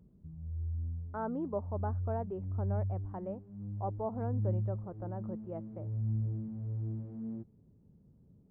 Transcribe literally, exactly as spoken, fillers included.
আমি বসবাস কৰা দেশখনৰ এফালে অপহৰণজনিত ঘটনা ঘটি আছে।